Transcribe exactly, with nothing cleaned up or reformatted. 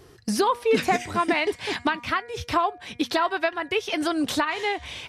So viel Temperament, man kann dich kaum, ich glaube, wenn man dich in so eine kleine